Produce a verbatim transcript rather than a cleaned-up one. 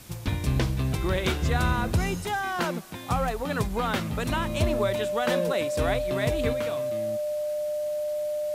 Great job, great job. All right, we're gonna run, but not anywhere, just run in place, all right? You ready? Here we go.